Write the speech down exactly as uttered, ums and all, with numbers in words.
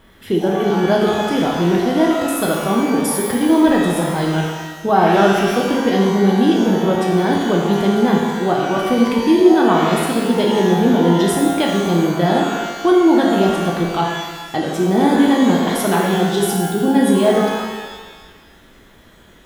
في درء الأمراض الخطيرة بما في ذلك السرطان والسكري ومرض الزهايمر، ويعرف الفطر بأنه مليء بالبروتينات والفيتامينات، ويوفر الكثير من العناصر الغذائية المهمة للجسم كفيتامين د والمغذيات الدقيقة التي نادرا ما يحصل عليها الجسم دون زيادة